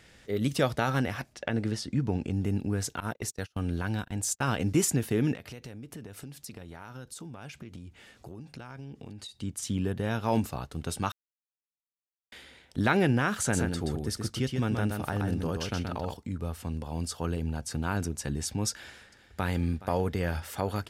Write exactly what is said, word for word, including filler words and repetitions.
Liegt ja auch daran, er hat eine gewisse Übung. In den U S A ist er schon lange ein Star. In Disney-Filmen erklärt er Mitte der fünfziger Jahre zum Beispiel die Grundlagen und die Ziele der Raumfahrt. Und das macht lange nach seinem Tod, Tod diskutiert man dann vor allem in Deutschland auch über von Brauns Rolle im Nationalsozialismus. Beim Bau der V-Rakete